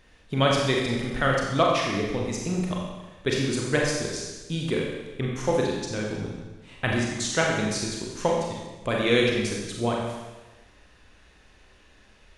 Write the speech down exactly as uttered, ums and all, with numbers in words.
He might have lived in comparative luxury upon his income, but he was a restless, eager, improvident nobleman, and his extravagances were prompted by the urgings of his wife.